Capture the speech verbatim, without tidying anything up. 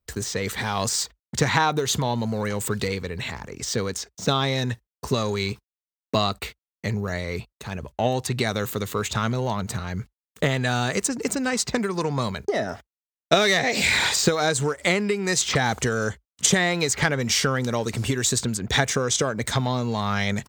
to the safe house to have their small memorial for David and Hattie. So it's Zion, Chloe, Buck, and Ray kind of all together for the first time in a long time. And uh, it's a it's a nice, tender little moment. Yeah. Okay, so as we're ending this chapter, Chang is kind of ensuring that all the computer systems in Petra are starting to come online.